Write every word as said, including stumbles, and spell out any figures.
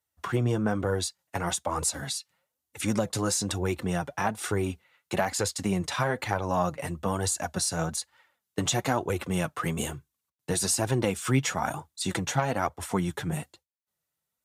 premium members, and our sponsors. If you'd like to listen to Wake Me Up ad-free, get access to the entire catalog and bonus episodes, then check out Wake Me Up Premium. There's a seven-day free trial, so you can try it out before you commit.